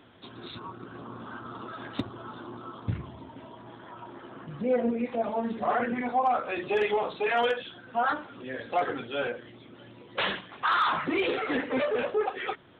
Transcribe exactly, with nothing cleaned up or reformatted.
Yeah, we get that orange. Alright, you know what? Hey, Jay, you want a sandwich? Huh? Yeah, talking to Jay. Ah, bitch!